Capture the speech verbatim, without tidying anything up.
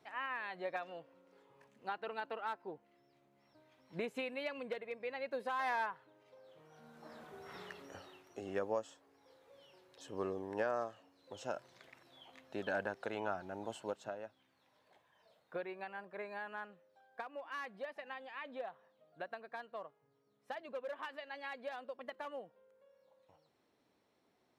Aja kamu ngatur-ngatur aku. Di sini yang menjadi pimpinan itu saya. Iya bos. Sebelumnya masa tidak ada keringanan bos buat saya? Keringanan-keringanan. Kamu aja saya nanya aja datang ke kantor. Saya juga berhak saya nanya aja untuk pecat kamu.